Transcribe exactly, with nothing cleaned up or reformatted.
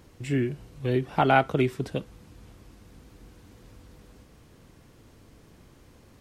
据为帕拉克利夫特。